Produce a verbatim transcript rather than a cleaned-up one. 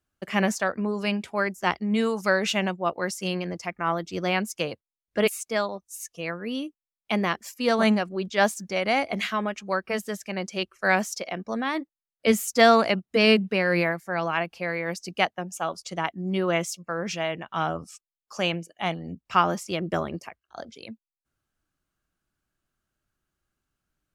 to kind of start moving towards that new version of what we're seeing in the technology landscape. But it's still scary. And that feeling of we just did it and how much work is this going to take for us to implement is still a big barrier for a lot of carriers to get themselves to that newest version of claims and policy and billing technology.